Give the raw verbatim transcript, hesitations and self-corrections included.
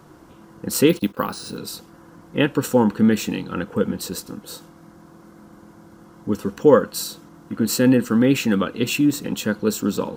and safety processes, and perform commissioning on equipment systems. With reports, you can send information about issues and checklist results.